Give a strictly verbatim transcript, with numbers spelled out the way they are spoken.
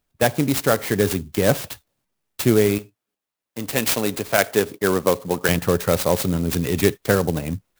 that can be structured as a gift to a intentionally defective, irrevocable grantor trust, also known as an I D G T, terrible name.